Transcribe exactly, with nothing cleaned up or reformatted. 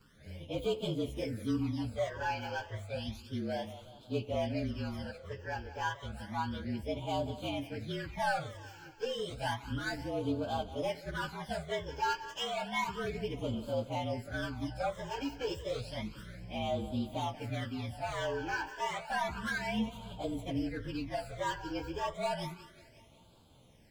If it can just get zooming up that Rhino up the stage to uh, get uh, maybe go a little quicker on the Gotham rendezvous, it has a chance. But here comes the Gotham modular, the uh, the extra modular has been the Gotham, and now going to be the twin solar panels of the Delta Heavy Space Station. As the Falcon Heavy is now not that far behind, as it's coming in for pretty aggressive docking as he does have it.